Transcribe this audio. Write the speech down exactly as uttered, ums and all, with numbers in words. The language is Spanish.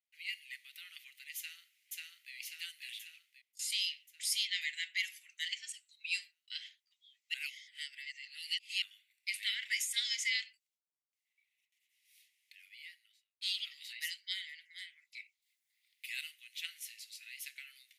Bien, le empataron a Fortaleza de visitante allá. Sí, sí, la verdad, pero Fortaleza se comió. Ah, estaba rezado ese arco. Pero bien, ¿no? Y no, menos mal, menos mal, porque quedaron con chances, o sea, ahí sacaron un